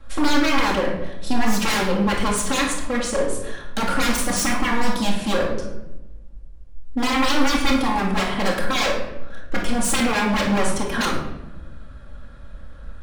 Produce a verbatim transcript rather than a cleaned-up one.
For every hour he was driving with his fast horses across the Sokolniki field. Not only thinking of what had occurred, but considering what was to come.